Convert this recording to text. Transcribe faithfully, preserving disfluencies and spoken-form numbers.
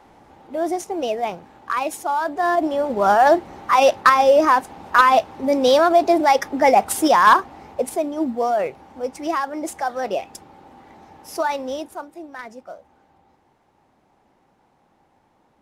it was just amazing. I saw the new world. I I have I the name of it is like Galaxia. It's a new world which we haven't discovered yet. So I need something magical.